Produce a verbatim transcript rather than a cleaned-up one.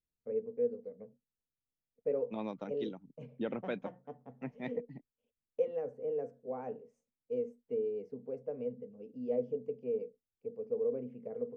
Por ahí porque doctor, ¿no? No, Pero no, tranquilo. en, Yo respeto. en las, en las cuales, este, supuestamente, ¿no? Y hay gente que, que pues logró verificarlo